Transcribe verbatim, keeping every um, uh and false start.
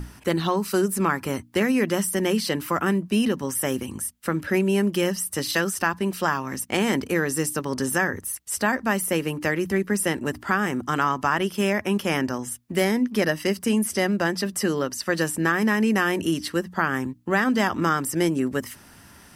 then Whole Foods Market. They're your destination for unbeatable savings. From premium gifts to show-stopping flowers and irresistible desserts. Start by saving thirty-three percent with Prime on all body care and candles. Then get a fifteen-stem bunch of tulips for just nine ninety-nine each with Prime. Round out Mom's menu with